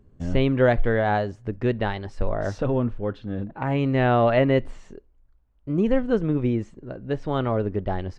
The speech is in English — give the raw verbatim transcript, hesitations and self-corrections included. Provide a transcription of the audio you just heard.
Yeah. Same director as The Good Dinosaur. So unfortunate. I know, and it's neither of those movies, this one or The Good Dinosaur,